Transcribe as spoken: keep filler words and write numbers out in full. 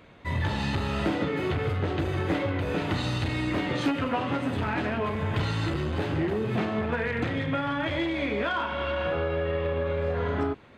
ช่วยร้องท่อนสุดท้ายนะครับผมอยู่ทะเลได้ไหม